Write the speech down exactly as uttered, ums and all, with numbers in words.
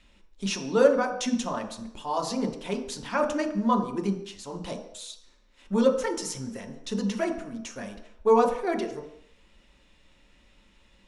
He shall learn about two times and parsing and capes and how to make money with inches on tapes. We'll apprentice him then to the drapery trade, where I've heard it from